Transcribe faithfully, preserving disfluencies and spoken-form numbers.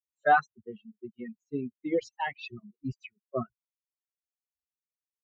Fast Division began seeing fierce action on the Eastern Front.